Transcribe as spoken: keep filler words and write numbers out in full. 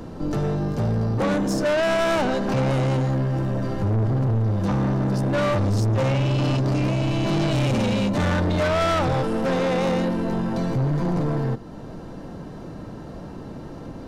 Once again, there's no mistaking I'm your friend.